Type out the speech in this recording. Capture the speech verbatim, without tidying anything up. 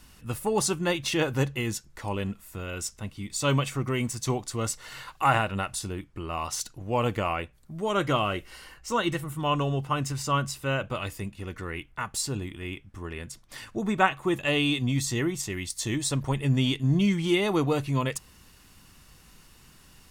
The force of nature that is Colin Furze. Thank you so much for agreeing to talk to us. I had an absolute blast. What a guy. What a guy. Slightly different from our normal pint of science fair, but I think you'll agree. Absolutely brilliant. We'll be back with a new series, Series two, some point in the new year. We're working on it